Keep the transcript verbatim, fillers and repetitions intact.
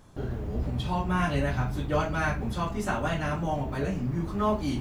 โอ้โหผมชอบมากเลยนะครับสุดยอดมากผมชอบที่สระว่ายน้ำมองออกไปแล้วเห็นวิวข้างนอกอีก